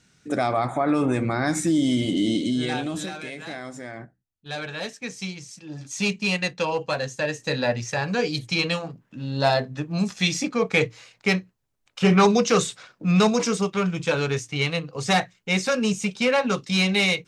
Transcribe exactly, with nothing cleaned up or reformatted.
trabajo a los demás y, y- y él La, no se la queja, verdad, o sea, la verdad es que sí, sí, sí tiene todo para estar estelarizando y tiene un, la- un físico que, que, que no muchos, no muchos otros luchadores tienen. O sea, eso ni siquiera lo tiene